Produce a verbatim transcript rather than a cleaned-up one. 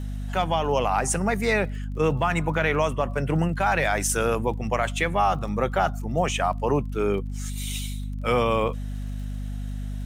cavalul ăla. Hai să nu mai fie uh, banii pe care îi luați doar pentru mâncare. Hai să vă cumpărați ceva de îmbrăcat frumos și a apărut uh, uh,